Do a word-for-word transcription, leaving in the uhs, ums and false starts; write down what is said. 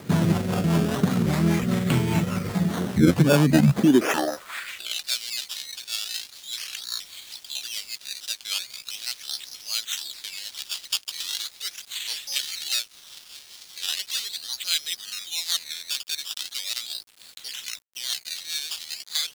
You have never been to the show.